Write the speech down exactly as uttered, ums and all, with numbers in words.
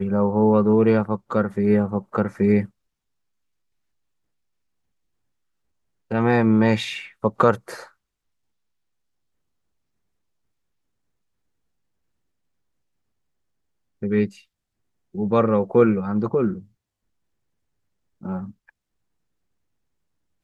لو هو دوري افكر في ايه افكر في ايه. تمام ماشي فكرت. في بيتي وبره وكله عند كله. اه.